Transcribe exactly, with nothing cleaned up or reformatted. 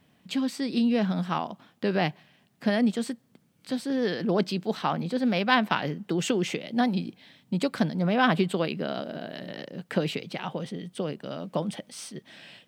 就是音乐很好，对不对？可能你就是就是逻辑不好，你就是没办法读数学，那你你就可能就没办法去做一个科学家或是做一个工程师。